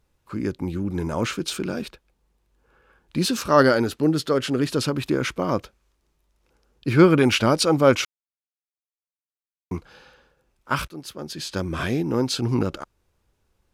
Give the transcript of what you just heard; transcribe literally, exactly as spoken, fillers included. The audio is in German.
Kuirten Juden in Auschwitz vielleicht? Diese Frage eines bundesdeutschen Richters habe ich dir erspart. Ich höre den Staatsanwalt achtundzwanzigster Mai neunzehnhundertacht.